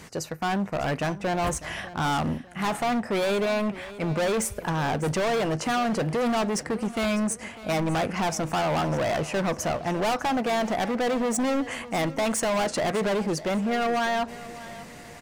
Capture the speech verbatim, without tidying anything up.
just for fun, for our junk journals. Um, have fun creating, embrace uh, the joy and the challenge of doing all these kooky things, and you might have some fun along the way. I sure hope so. And welcome again to everybody who's new, and thanks so much to everybody who's been here a while.